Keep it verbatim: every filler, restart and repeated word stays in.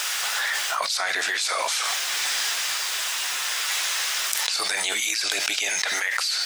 outside of yourself. So then you easily begin to mix